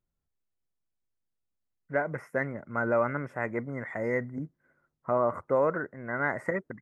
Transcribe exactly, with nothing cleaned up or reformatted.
لا بس ثانية، ما لو انا مش عاجبني الحياة دي هختار ان انا اسافر.